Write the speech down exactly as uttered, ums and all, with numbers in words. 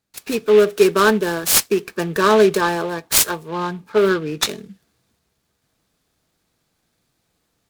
People of Gaibandha speak Bengali dialects of Rangpur region.